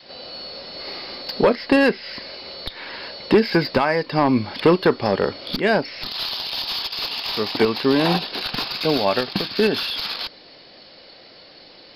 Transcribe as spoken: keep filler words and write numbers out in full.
What's this? This is Diatom filter powder. Yes, for filtering the water for fish.